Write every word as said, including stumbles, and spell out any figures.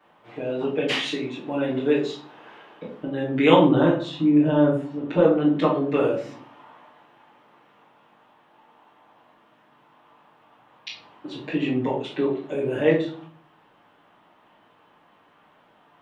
There's a bench seat at one end of it, and then beyond that you have the permanent double berth. There's a pigeon box built overhead.